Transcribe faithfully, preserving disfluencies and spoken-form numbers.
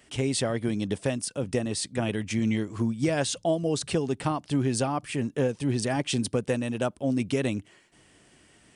Case arguing in defense of Dennis Guider Junior, who, yes, almost killed a cop through his option uh, through his actions, but then ended up only getting